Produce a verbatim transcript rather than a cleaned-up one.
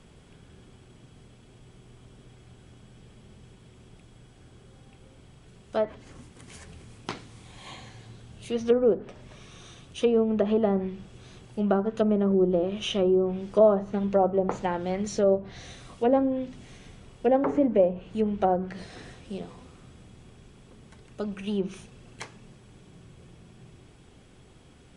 But, she was the root. Siya yung dahilan kung bakit kami nahuli. Siya yung cause ng problems namin. So, walang, walang silbi yung pag, you know, pag-grieve.